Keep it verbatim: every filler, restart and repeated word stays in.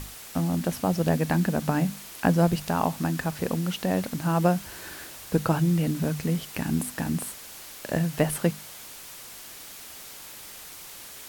Das war so der Gedanke dabei. Also habe ich da auch meinen Kaffee umgestellt und habe begonnen, den wirklich ganz, ganz äh, wässrig